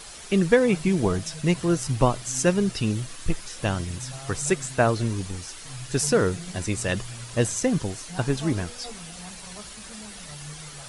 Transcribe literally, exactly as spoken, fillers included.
In very few words, Nicholas bought seventeen picked stallions for six thousand rubles, to serve, as he said, as samples of his remounts.